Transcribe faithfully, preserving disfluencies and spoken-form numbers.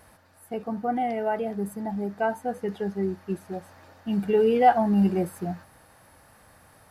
Se compone de varias decenas de casas y otros edificios, incluida una iglesia.